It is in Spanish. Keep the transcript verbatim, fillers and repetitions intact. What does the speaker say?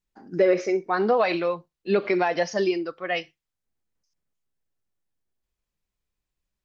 De vez en cuando bailo lo que vaya saliendo por ahí.